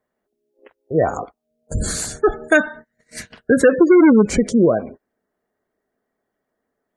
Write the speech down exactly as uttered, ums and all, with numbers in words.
Yeah. This episode is a tricky one.